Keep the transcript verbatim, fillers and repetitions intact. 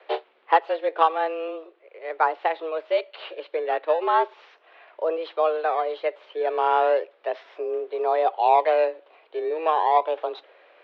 Herzlich willkommen bei Session Musik. Ich bin der Thomas und ich wollte euch jetzt hier mal das, die neue Orgel, die Nummerorgel von